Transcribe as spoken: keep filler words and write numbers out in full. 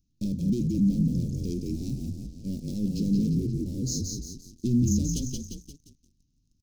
uh, the, the non-data uh, are generated as in such